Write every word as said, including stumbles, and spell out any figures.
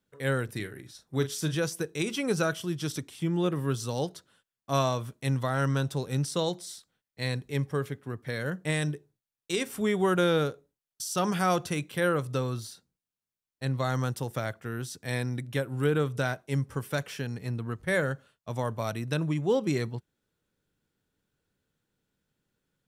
error theories, which suggest that aging is actually just a cumulative result of environmental insults and imperfect repair. And if we were to somehow take care of those environmental factors and get rid of that imperfection in the repair of our body, then we will be able